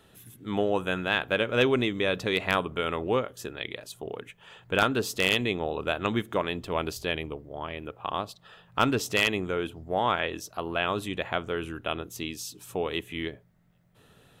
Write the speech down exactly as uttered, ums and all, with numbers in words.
more than that. They don't, they wouldn't even be able to tell you how the burner works in their gas forge. But understanding all of that, and we've gone into understanding the why in the past, understanding those whys allows you to have those redundancies for if you